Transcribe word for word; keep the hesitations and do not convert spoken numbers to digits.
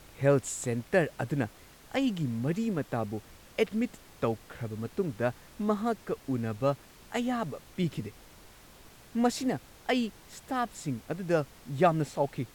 Health centre ꯑꯗꯨꯅ ꯑꯩꯒꯤ ꯃꯔꯤ-ꯃꯇꯥꯕꯨ admit ꯇꯧꯈ꯭ꯔꯕ ꯃꯇꯨꯡꯗ ꯃꯍꯥꯛꯀ ꯎꯅꯕ ꯑꯌꯥꯕ ꯄꯤꯈꯤꯗꯦ꯫ ꯃꯁꯤꯅ ꯑꯩ ꯁ꯭ꯇꯥꯐꯁꯤꯡ ꯑꯗꯨꯗ ꯌꯥꯝꯅ ꯁꯥꯎꯈꯤ꯫